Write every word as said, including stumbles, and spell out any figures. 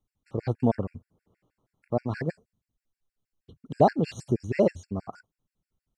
اروح اتمرن. فاهمة حاجة؟ لا مش استفزاز، ما